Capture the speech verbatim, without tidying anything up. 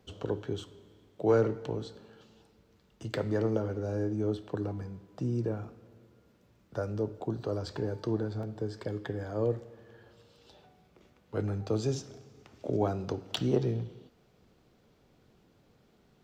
sus propios cuerpos y cambiaron la verdad de Dios por la mentira, dando culto a las criaturas antes que al Creador. Bueno, entonces, cuando quieren